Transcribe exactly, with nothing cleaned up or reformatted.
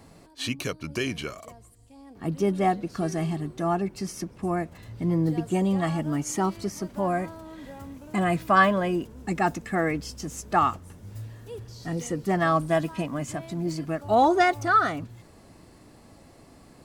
She kept a day job. I did that because I had a daughter to support, and in the beginning I had myself to support, and I finally, I got the courage to stop. And I said, then I'll dedicate myself to music. But all that time,